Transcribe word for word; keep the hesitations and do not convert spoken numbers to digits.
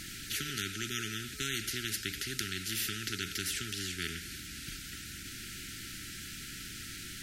n'a globalement pas été respectée dans les différentes adaptations visuelles.